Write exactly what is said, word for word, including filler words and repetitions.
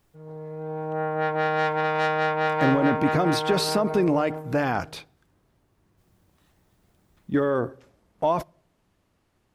And when it becomes just something like that, you're off